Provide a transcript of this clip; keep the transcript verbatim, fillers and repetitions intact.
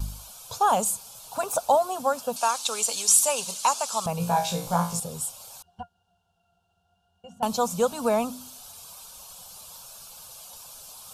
Plus, Quince only works with factories that use safe and ethical manufacturing practices. Essentials you'll be wearing